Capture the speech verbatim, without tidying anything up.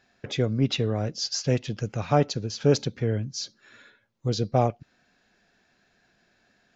Society of Meteorites stated that the height of its first appearance was about